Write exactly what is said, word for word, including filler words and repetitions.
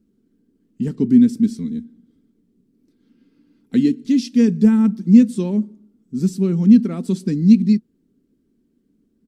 Jakoby nesmyslně. A je těžké dát něco ze svého nitra, co jste nikdy